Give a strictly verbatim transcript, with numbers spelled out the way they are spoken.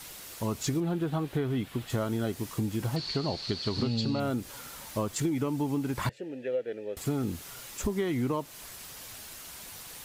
어, 지금 현재 상태에서 입국 제한이나 입국 금지를 할 필요는 없겠죠. 그렇지만 음. 어, 지금 이런 부분들이 다시 문제가 되는 것은 초기에 유럽